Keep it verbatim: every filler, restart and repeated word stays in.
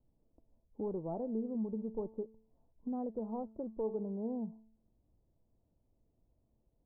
ஒரு வாரம் லீவு முடிஞ்சு போச்சு. நாளைக்கு ஹாஸ்டல் போகணுமே.